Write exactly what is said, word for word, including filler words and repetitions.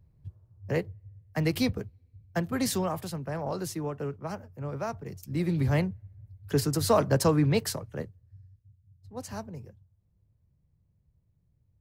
right? And they keep it. And pretty soon, after some time, all the seawater you know, evaporates, leaving behind crystals of salt. That's how we make salt, right? So what's happening here?